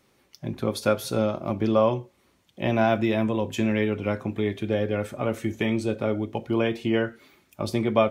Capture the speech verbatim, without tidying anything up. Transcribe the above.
and twelve steps uh, below. And I have the envelope generator that I completed today. There are other few things that I would populate here. I was thinking about